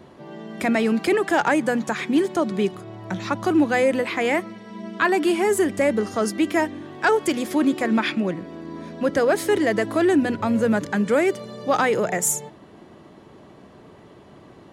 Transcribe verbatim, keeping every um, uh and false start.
كما يمكنك أيضاً تحميل تطبيق الحق المغير للحياة على جهاز التاب الخاص بك أو تليفونك المحمول، متوفر لدى كل من أنظمة أندرويد وآي أو إس.